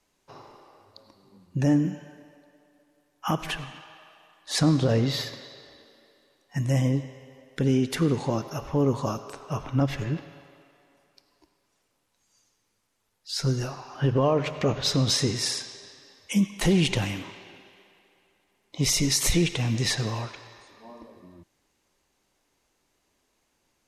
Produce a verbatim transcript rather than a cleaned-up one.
then up to sunrise, and then pray two rakat or four rakat of nafil. So the reward Prophet says, in three times, he says three times this reward.